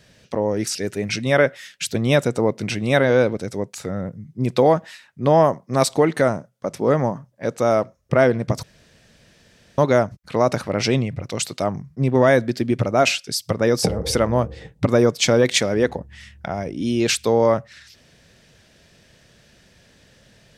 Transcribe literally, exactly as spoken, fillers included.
про их ли это инженеры, что нет, это вот инженеры, вот это вот э, не то. Но насколько, по-твоему, это правильный подход? Много крылатых выражений про то, что там не бывает би ту би продаж, то есть продается все равно, продает человек человеку, и что